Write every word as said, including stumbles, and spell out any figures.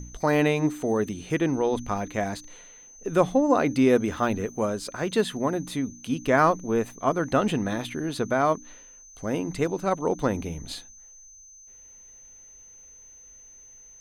planning for the Hidden Roles podcast, the whole idea behind it was I just wanted to geek out with other dungeon masters about playing tabletop role-playing games.